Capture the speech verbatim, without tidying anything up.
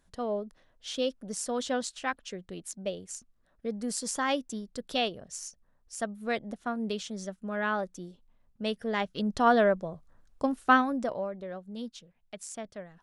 told, shake the social structure to its base, reduce society to chaos, subvert the foundations of morality, make life intolerable, confound the order of nature, et cetera.